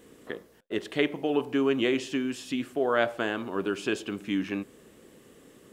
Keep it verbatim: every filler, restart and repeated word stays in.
Okay. It's capable of doing Yaesu's C four F M or their System Fusion.